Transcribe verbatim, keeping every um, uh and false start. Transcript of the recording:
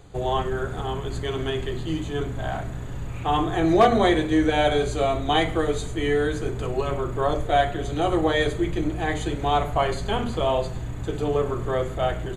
longer um, is going to make a huge impact. Um, and one way to do that is uh, microspheres that deliver growth factors. Another way is we can actually modify stem cells to deliver growth factors.